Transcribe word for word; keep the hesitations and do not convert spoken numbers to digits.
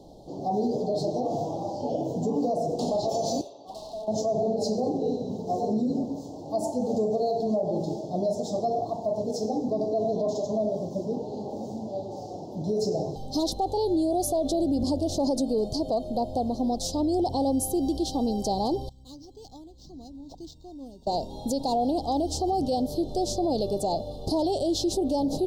আমি এটার সাথে যুক্ত আছি। পাশাপাশি সহকর্মী ছিলেন উনি আজকে দুটোর পরে আর কি ওনার ডিউটি। আমি আজকে সকাল আটটা থেকে ছিলাম, গতকালকে দশটার সময় আমি এখান থেকে গিয়েছিলাম। হাসপাতালের নিউরোসার্জারি বিভাগের সহযোগী অধ্যাপক ডাক্তার মোহাম্মদ শামিউল আলম সিদ্দিকী শামীম জানান, আঘাতে অনেক সময় মস্তিষ্ক নড়ে যায়, যে কারণে অনেক সময় জ্ঞান ফিরতে সময় লেগে যায়। ফলে এই শিশুর জ্ঞান